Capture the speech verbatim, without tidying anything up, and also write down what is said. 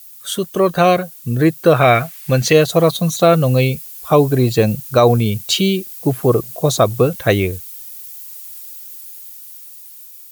सूत्रधार नृत्यहा मोनसे सरासनस्रा नङै फावगिरिजों गावनि थि गुफुर खसाब्बो थायो।